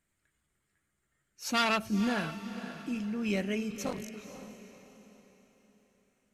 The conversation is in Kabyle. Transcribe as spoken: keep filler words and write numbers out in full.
Ṣara tenna, Illu yerra-iyi d taḍsa.